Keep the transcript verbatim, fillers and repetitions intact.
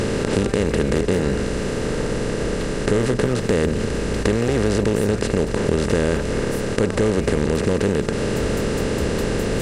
the inn in the inn. Govardhan's bed, dimly visible in its nook, was there, but Govardhan was not in it.